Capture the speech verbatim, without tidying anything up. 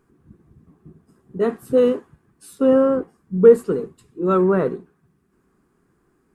That's a swell bracelet you're wearing.